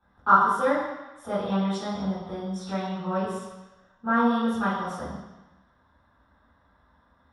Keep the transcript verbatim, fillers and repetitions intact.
"Officer," said Anderson in a thin, strained voice, "my name is Michelson."